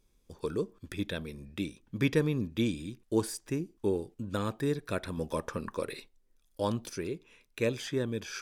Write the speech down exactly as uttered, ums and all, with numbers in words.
হল vitamin D. Vitamin D অস্থি ও দাঁতের কাঠামো গঠন করে। অন্ত্রে ক্যালসিয়ামের